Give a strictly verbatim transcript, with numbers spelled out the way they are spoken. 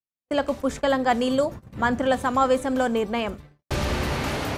లకు పుష్కలంగా నీళ్లు, మంత్రుల సమావేశంలో నిర్ణయం.